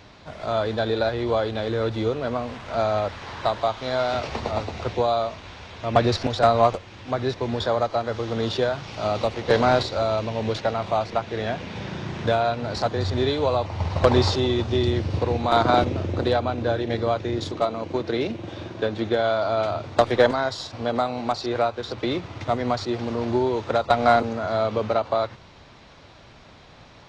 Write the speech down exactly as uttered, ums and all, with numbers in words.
Uh, Innalillahi wa inna ilaihi rajiun. Memang uh, tampaknya uh, Ketua uh, Majelis Pemusyawaratan, Majelis Pemusyawaratan Republik Indonesia uh, Taufik Kemas uh, mengembuskan nafas terakhirnya. Dan saat ini sendiri walaupun kondisi di perumahan kediaman dari Megawati Soekarno Putri dan juga uh, Taufik Kemas memang masih relatif sepi. Kami masih menunggu kedatangan uh, beberapa